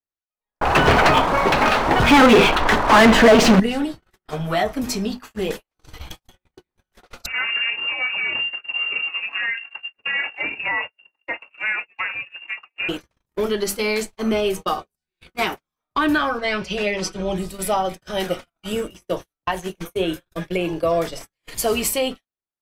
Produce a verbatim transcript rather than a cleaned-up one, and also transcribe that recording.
How are you? I'm Tracy Rooney, and welcome to me crib. Under the stairs, a maze box. Now, I'm not around here as the one who does all the kind of beauty stuff, as you can see, I'm bleeding gorgeous. So you see,